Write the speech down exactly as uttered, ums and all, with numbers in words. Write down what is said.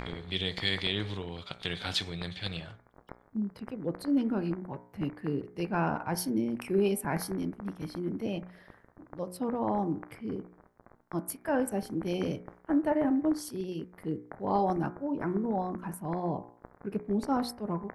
그 미래 계획의 일부를 가지고 있는 편이야. 음, 되게 멋진 생각인 것 같아. 그 내가 아시는 교회에서 아시는 분이 계시는데 너처럼 그 어, 치과 의사신데 한 달에 한 번씩 그 고아원하고 양로원 가서 그렇게 봉사하시더라고.